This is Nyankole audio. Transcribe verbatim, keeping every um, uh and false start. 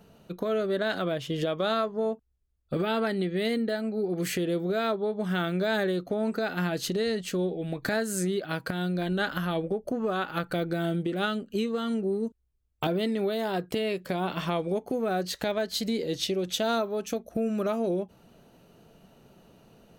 kworobera abashaija baabo baaba nibenda ngu obushwere bwabo buhangare kwonka aha kiro ekyo omukazi akangana ahabw'okuba akagambira iba ngu abe niwe yateeka ahabw'okuba kikaba kiri ekiro kyabo ky'okuhuumuraho.